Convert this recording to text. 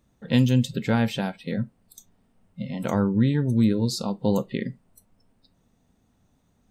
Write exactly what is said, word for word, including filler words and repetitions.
our engine to the drive shaft here. And our rear wheels, I'll pull up here.